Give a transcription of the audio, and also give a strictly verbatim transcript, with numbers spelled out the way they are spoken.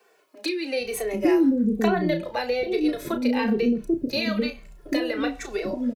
diwi leydi Sénégal kala neɗɗo ɓaleejo ina foti arde ƴeewde galle maccuɓe o